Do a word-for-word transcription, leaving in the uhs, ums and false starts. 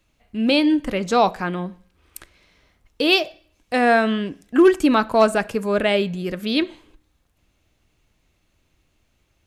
mentre giocano. E um, l'ultima cosa che vorrei dirvi